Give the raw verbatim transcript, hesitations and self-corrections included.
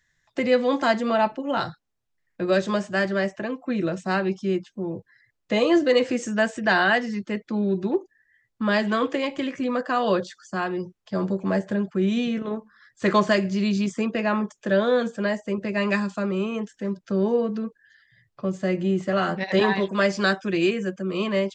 Teria vontade de morar por lá. Eu gosto de uma cidade mais tranquila, sabe? Que, tipo, tem os benefícios da cidade, de ter tudo, mas não tem aquele clima caótico, sabe? Que é um pouco mais tranquilo. Você consegue dirigir sem pegar muito trânsito, né? Sem pegar engarrafamento o tempo todo. Consegue, sei lá, tem um Verdade. pouco mais de natureza também, né?